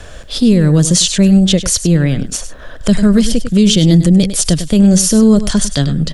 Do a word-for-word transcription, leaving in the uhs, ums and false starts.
Here was a strange experience, the horrific vision in the midst of things so accustomed.